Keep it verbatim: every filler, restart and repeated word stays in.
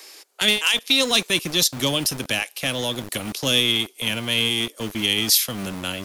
I mean, I feel like they could just go into the back catalog of Gunplay anime O V As from the nineties